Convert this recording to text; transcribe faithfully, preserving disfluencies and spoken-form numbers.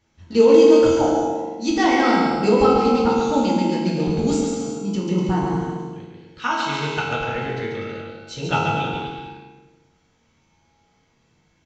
留了一个口，一旦让刘邦给你把后面那个理由堵死，你就没有办法了。对，他其实打的还是这个情感的秘密。